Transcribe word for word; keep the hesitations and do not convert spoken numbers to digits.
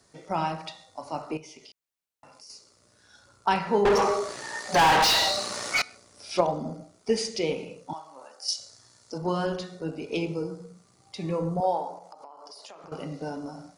deprived of our basic rights. I hope that from this day onwards, the world will be able to know more about the struggle in Burma